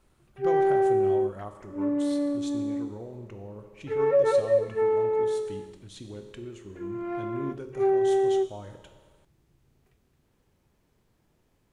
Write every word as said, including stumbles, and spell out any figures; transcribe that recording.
About half an hour afterwards, listening at her own door, she heard the sound of her uncle's feet as he went to his room, and knew that the house was quiet.